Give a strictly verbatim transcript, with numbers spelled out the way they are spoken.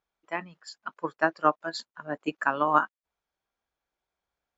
britànics a portar tropes a Batticaloa.